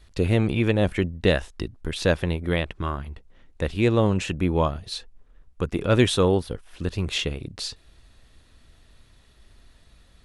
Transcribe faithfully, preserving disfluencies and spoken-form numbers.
To him even after death did Persephone grant mind, that he alone should be wise, but the other souls are flitting shades.